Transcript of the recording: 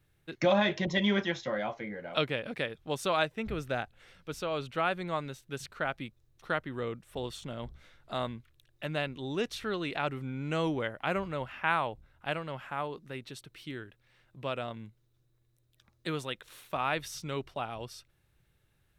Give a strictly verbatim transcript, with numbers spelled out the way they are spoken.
Go ahead, continue with your story. I'll figure it out. Okay, okay. Well, so I think it was that. But so I was driving on this this crappy crappy road full of snow, um, and then literally out of nowhere, I don't know how, I don't know how they just appeared, but um, it was like five snow plows